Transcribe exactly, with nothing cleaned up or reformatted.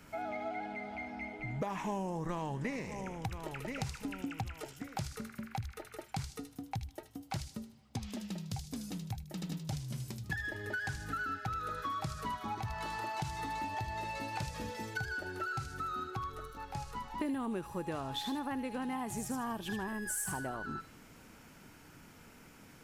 بهارانه. به نام خدا. شنوندگان عزیز و ارجمند سلام.